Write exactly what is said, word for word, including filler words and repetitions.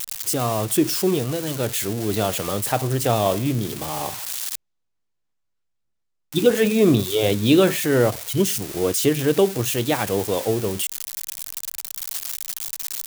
叫最出名的那个植物叫什么？它不是叫玉米吗？一个是玉米，一个是红薯，其实都不是亚洲和欧洲区。